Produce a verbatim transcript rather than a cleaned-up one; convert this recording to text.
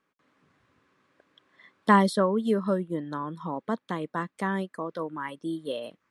大嫂要去元朗河北第八街嗰度買啲嘢